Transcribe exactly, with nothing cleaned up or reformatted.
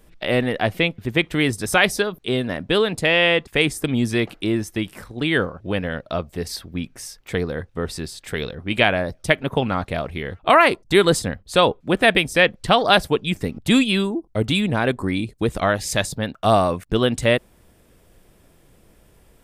And I think the victory is decisive in that Bill and Ted Face the Music is the clear winner of this week's trailer versus trailer. We got a technical knockout here. All right, dear listener. So with that being said, tell us what you think. Do you or do you not agree with our assessment of Bill and Ted